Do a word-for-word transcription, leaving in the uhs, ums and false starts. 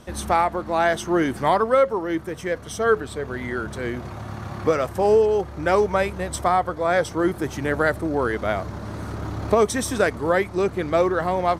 It's fiberglass roof, not a rubber roof that you have to service every year or two, but a full, no maintenance fiberglass roof that you never have to worry about. Folks, this is a great looking motorhome. I've